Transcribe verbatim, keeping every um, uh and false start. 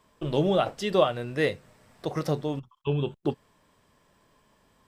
너무 낮지도 않은데 또 그렇다고 또 너무 높, 높